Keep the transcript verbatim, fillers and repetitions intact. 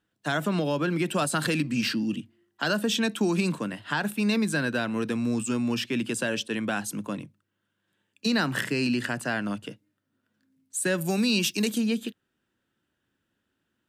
طرف مقابل میگه تو اصلا خیلی بیشعوری. هدفش اینه توهین کنه، حرفی نمیزنه در مورد موضوع مشکلی که سرش داریم بحث میکنیم. اینم خیلی خطرناکه. سومیش اینه که یکی